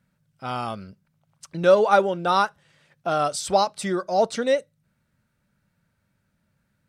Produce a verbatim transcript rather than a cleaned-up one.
Um, no, I will not uh, swap to your alternate.